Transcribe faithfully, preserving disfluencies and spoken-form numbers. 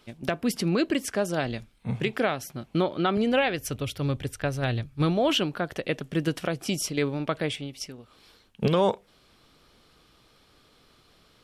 Допустим, мы предсказали. Uh-huh. Прекрасно. Но нам не нравится то, что мы предсказали. Мы можем как-то это предотвратить, либо мы пока еще не в силах? Ну...